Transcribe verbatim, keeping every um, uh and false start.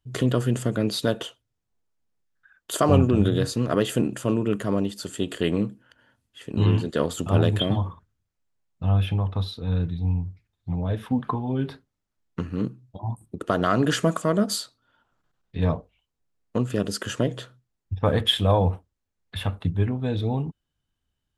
Klingt auf jeden Fall ganz nett. Zweimal Und Nudeln dann, gegessen, aber ich finde, von Nudeln kann man nicht zu viel kriegen. Ich finde, Nudeln mh, sind ja auch super dann habe ich lecker. noch, dann habe ich mir noch das, äh, diesen Y-Food geholt. Mhm. Ja. Bananengeschmack war das? Ja, Und wie hat es geschmeckt? ich war echt schlau. Ich habe die Billo-Version.